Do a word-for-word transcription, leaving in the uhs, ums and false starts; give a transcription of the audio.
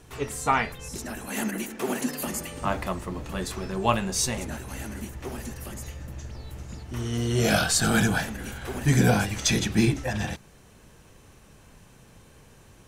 It's science. It's not who I am underneath, but what I do defines me. I come from a place where they're one and the same. It's not who I am underneath, but what I do defines me. Yeah, so anyway, you could, uh, you could change your beat and then...